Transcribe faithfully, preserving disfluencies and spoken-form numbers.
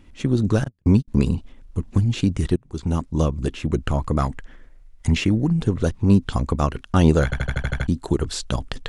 She was glad to meet me, but when she did, it was not love that she would talk about, and she wouldn't have let me talk about it either. He could have stopped it.